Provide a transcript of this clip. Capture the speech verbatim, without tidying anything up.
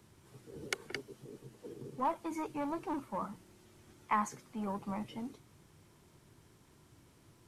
"What is it you're looking for?" asked the old merchant.